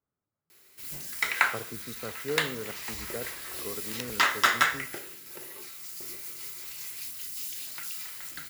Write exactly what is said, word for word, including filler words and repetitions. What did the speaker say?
Participació en les activitats que coordinen els servicis